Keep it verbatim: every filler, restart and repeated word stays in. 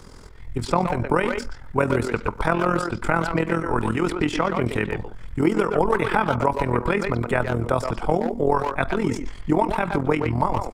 If something breaks, whether it's the propellers, the transmitter or the U S B charging cable, you either already have a drop-in replacement gathering dust at home, or at least you won't have to wait months